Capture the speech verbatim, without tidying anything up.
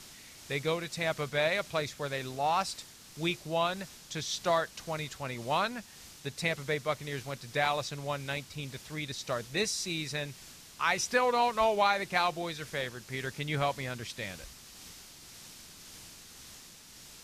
They go to Tampa Bay, a place where they lost week one to start twenty twenty-one. The Tampa Bay Buccaneers went to Dallas and won nineteen to three to start this season. I still don't know why the Cowboys are favored, Peter. Can you help me understand it?